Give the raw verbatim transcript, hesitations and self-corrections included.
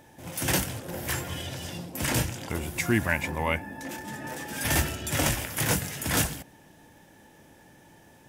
There's a tree branch in the way.